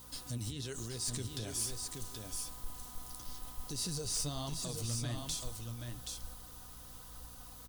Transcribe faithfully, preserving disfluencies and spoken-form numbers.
and he is at risk of death. This is a psalm of lament.